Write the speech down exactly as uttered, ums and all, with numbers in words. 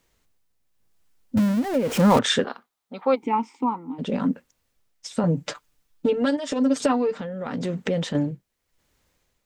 嗯，那个也挺好吃的。你会加蒜吗？这样的蒜头，你焖的时候那个蒜会很软，就变成